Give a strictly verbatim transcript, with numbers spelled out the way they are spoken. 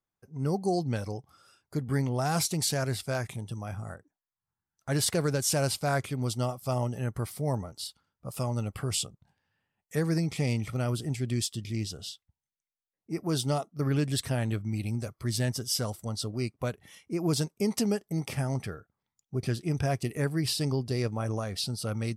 No gold medal could bring lasting satisfaction to my heart. I discovered that satisfaction was not found in a performance, but found in a person. Everything changed when I was introduced to Jesus. It was not the religious kind of meeting that presents itself once a week, but it was an intimate encounter which has impacted every single day of my life since I made